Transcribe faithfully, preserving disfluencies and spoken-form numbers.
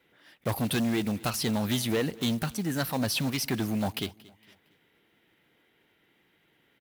Leur contenu est donc partiellement visuel et une partie des informations risque de vous manquer.